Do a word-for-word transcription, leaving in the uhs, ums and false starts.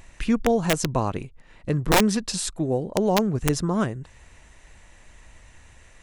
pupil has a body and brings it to school along with his mind.